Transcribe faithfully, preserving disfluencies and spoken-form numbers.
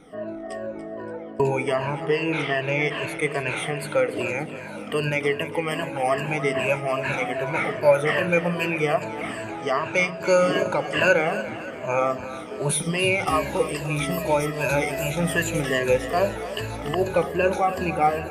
तो यहाँ पे मैंने इसके कनेक्शंस कर दिए हैं। तो नेगेटिव को मैंने हॉर्न में दे दिया, हॉर्न नेगेटिव में, पॉजिटिव मेरे को मिल गया। यहाँ पे एक कपलर है, आ, उसमें आपको इग्निशन कॉइल, इग्निशन स्विच मिल जाएगा इसका। वो कपलर को आप निकाल